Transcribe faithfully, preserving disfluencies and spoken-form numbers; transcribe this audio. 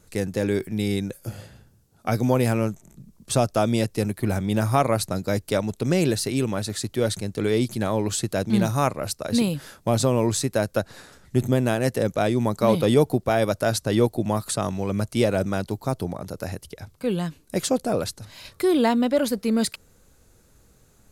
työskentely, niin aika monihan on, saattaa miettiä, että kyllähän minä harrastan kaikkea, mutta meille se ilmaiseksi työskentely ei ikinä ollut sitä, että minä mm. harrastaisin, niin. vaan se on ollut sitä, että nyt mennään eteenpäin Juman kautta, niin. joku päivä tästä, joku maksaa mulle, mä tiedän, että mä en tule katumaan tätä hetkeä. Kyllä. Eikö se ole tällaista? Kyllä, me perustettiin myös